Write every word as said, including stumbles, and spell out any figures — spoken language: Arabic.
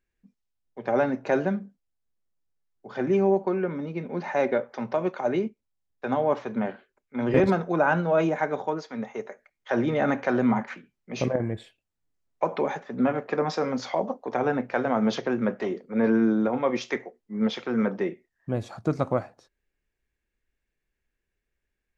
وتعالى نتكلم، وخليه هو كل ما نيجي نقول حاجة تنطبق عليه تنور في دماغك من غير ما ماشي. نقول عنه أي حاجة خالص من ناحيتك. خليني أنا أتكلم معاك فيه، ماشي؟ تمام ماشي. حط واحد في دماغك كده مثلا من صحابك، وتعالى نتكلم عن المشاكل المادية، من اللي هم بيشتكوا من المشاكل المادية. ماشي، حطيت لك واحد.